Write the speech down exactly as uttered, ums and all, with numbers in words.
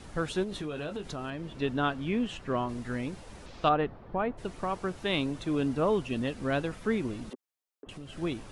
Persons who at other times did not use strong drink thought it quite the proper thing to indulge in it rather freely. This was weak.